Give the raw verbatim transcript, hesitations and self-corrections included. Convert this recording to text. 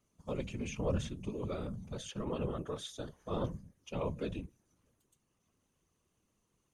حالا که به شما رسید دروغم، پس چرا مال من راسته؟ ها؟ جواب بدین.